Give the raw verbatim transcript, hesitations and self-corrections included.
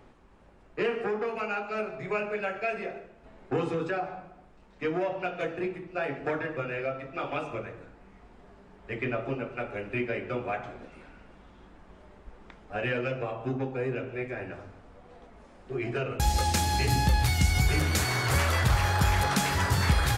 एक फोटो बनाकर दीवार पे लटका दिया, वो सोचा कि वो अपना कंट्री कितना इंपॉर्टेंट बनेगा, कितना मस्त बनेगा, लेकिन अपन अपना कंट्री का एकदम वाट लगा दिया। अरे अगर बापू को कहीं रखने का है ना तो इधर